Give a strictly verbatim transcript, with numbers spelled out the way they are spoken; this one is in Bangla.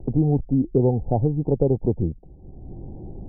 প্রতিমূর্তি এবং সাহসিকতার প্রতীক।